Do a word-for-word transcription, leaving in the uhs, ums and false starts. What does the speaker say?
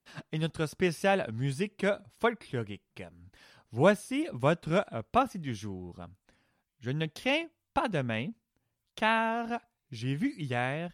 et notre spéciale musique folklorique. Voici votre pensée du jour. Je ne crains pas demain, car j'ai vu hier